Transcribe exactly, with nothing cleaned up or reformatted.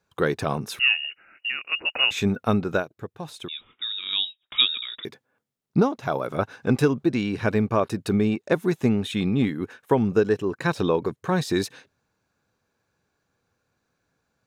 Great answer. Under that preposterous. Not, however, until Biddy had imparted to me everything she knew from the little catalogue of prices